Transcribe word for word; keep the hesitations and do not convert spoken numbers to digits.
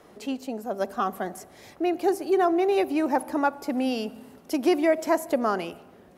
teachings of the conference. I mean, because, you know, many of you have come up to me to give your testimony